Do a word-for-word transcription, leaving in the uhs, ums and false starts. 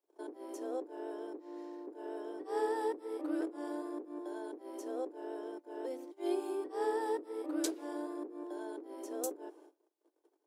little girl, girl, I grew up a little girl, girl with dreams. I grew up a little girl.